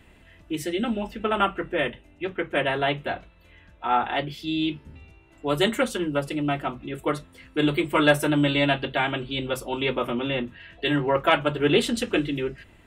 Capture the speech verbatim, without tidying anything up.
He said, you know, most people are not prepared. You're prepared. I like that. Uh, and he was interested in investing in my company. Of course, we're looking for less than a million at the time, and he invests only above a million. Didn't work out, but the relationship continued.